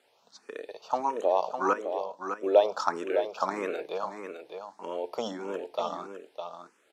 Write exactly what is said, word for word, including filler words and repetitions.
형광과 온라인, 온라인, 온라인 강의를 강의했는데요. 병행했는데요. 어, 그 이유는 일단, 일단